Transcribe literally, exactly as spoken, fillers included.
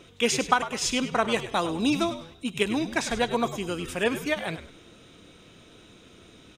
que ese parque siempre había estado unido y que nunca se había conocido diferencia en